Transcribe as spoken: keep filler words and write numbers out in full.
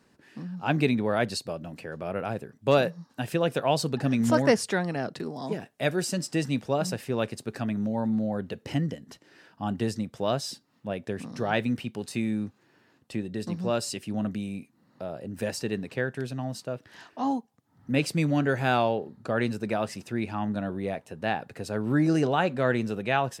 Mm-hmm. I'm getting to where I just about don't care about it either. But mm-hmm. I feel like they're also becoming it's more... It's like they strung it out too long. Yeah. Ever since Disney Plus, mm-hmm. I feel like it's becoming more and more dependent on Disney Plus. Like they're mm-hmm. driving people to to the Disney mm-hmm. Plus if you want to be uh, invested in the characters and all this stuff. Oh. Makes me wonder how Guardians of the Galaxy three, how I'm going to react to that. Because I really like Guardians of the Galaxy.